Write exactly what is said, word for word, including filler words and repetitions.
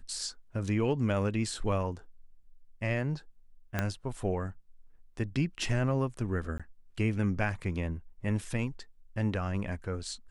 of the old melody swelled, and, as before, the deep channel of the river gave them back again in faint and dying echoes.